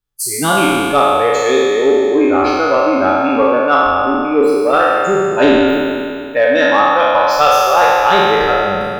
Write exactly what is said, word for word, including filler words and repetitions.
સેનાની ભૂમિકા કરે છે તો કોઈ રાષ્ટ્રવાદી લાગણી વગરના ભારતીયો સિવાય શું ભાઈ તેમને માત્ર પૈસા સિવાય કાંઈ દેખાતું નથી.